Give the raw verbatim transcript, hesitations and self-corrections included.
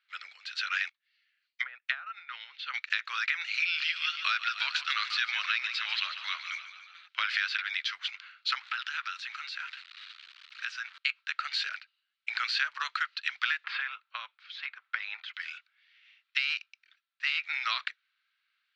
med nogen grund til at tage dig hen. Men er der nogen, som er gået igennem hele livet og er blevet voksne nok til at måtte ringe ind til vores radioprogram nu, på halvfjerds elleve ni tusind, som aldrig har været til en koncert? Altså en ægte koncert. En koncert, hvor du har købt en billet til at se et band spille. Det, det er ikke nok